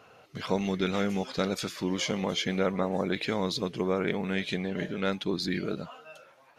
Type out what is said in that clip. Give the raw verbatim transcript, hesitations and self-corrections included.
می خوام مدل های مختلف فروش ماشین در ممالک آزاد رو برای اونایی که نمی دونن توضیح بدم.